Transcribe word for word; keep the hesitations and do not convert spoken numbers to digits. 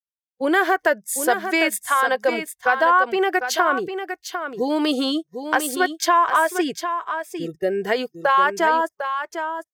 पुनः तत् सब्वे स्थानकं कदापि न गच्छामि। भूमिः अस्वच्छा आसीत्, दुर्गन्धयुक्ता च।